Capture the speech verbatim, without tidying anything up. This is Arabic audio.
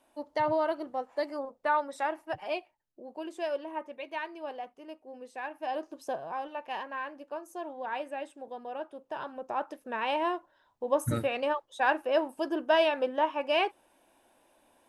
وبتاع، هو راجل بلطجي وبتاع ومش عارفه ايه. وكل شويه يقول لها هتبعدي عني ولا اقتلك ومش عارفه. قالت له بس اقول لك انا عندي كانسر وعايزه اعيش مغامرات وبتاع. قام متعاطف معاها وبص في ها. عينيها ومش عارفه ايه، وفضل بقى يعمل لها حاجات.